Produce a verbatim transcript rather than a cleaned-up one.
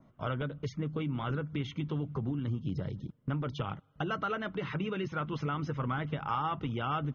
और अगर इसने कोई माजरत पेश की तो वो कबूल नहीं की जाएगी। नंबर चार, अल्लाह ताला ने अपने हबीब अलैहिस्सलातु वस्सलाम से फरमाया कि आप याद